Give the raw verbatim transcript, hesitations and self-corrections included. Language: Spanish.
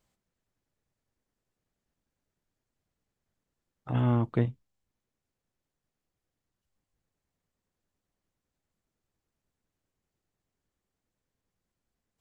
Ah, ok.